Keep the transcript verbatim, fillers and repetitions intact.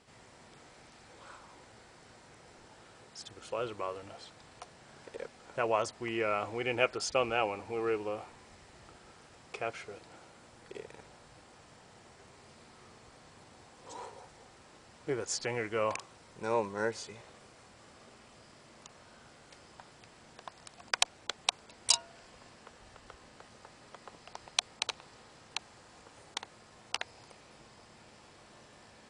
Stupid flies are bothering us. Yep. That wasp, we uh, we didn't have to stun that one. We were able to capture it. Yeah. Look at that stinger go. No mercy.